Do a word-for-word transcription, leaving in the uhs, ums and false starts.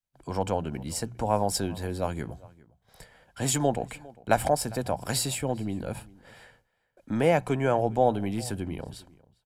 aujourd'hui en deux mille dix-sept, pour avancer de tels arguments. Résumons donc, la France était en récession en deux mille neuf, mais a connu un rebond en deux mille dix et deux mille onze.